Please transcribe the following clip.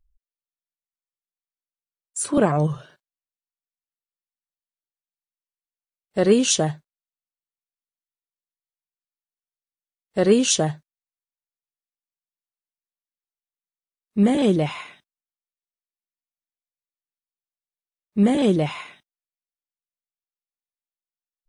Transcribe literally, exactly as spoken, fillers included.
سرعه ريشة ريشة مالح مالح